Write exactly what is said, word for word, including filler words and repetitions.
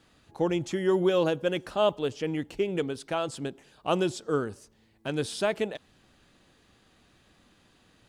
according to your will, have been accomplished, and your kingdom is consummate on this earth. And the second